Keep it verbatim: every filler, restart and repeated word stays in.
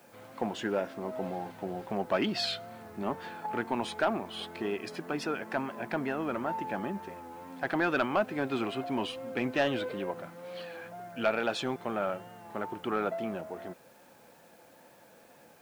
como ciudad, ¿no? como, como, como país, ¿no? Reconozcamos que este país ha, ha cambiado dramáticamente. Ha cambiado dramáticamente desde los últimos veinte años que llevo acá. La relación con la, con la cultura latina, por ejemplo.